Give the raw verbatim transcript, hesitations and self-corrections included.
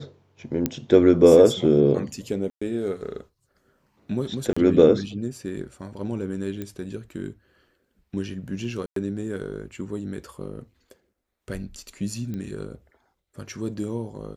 Tu mets une petite table C'est basse, ça, euh, un petit canapé. euh, Moi, moi, petite ce que table j'avais basse. imaginé, c'est enfin, vraiment l'aménager. C'est-à-dire que moi, j'ai le budget, j'aurais bien aimé, euh, tu vois, y mettre, euh, pas une petite cuisine, mais, euh, enfin, tu vois, dehors.